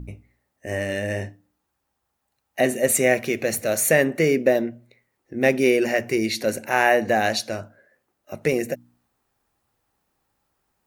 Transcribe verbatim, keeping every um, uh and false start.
Ez, ez jelképezte a szentélyben megélhetést, az áldást, a, a pénzt.